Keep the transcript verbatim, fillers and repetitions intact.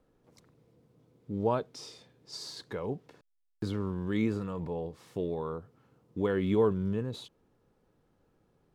what scope is reasonable for where your ministry